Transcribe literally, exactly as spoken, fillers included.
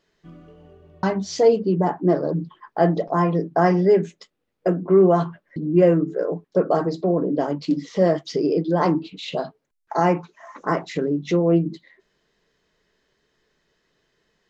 I'm Sadie Macmillan, and I, I lived and grew up in Yeovil, but I was born in nineteen thirty in Lancashire. I actually joined